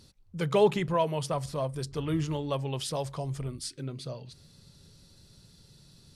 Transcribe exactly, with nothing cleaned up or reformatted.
the goalkeeper almost has to have this delusional level of self-confidence in themselves.